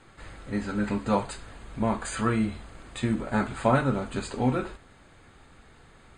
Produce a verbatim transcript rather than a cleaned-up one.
is a little Dot Mark three tube amplifier that I've just ordered.